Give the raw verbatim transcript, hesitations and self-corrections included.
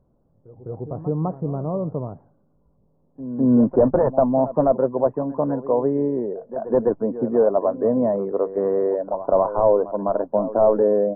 Preocupación máxima, ¿no, don Tomás? Siempre estamos con la preocupación con el COVID desde el principio de la pandemia y creo que hemos trabajado de forma responsable